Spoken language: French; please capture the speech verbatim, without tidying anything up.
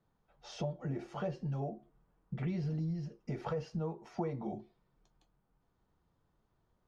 sont les Fresno Grizzlies et Fresno Fuego.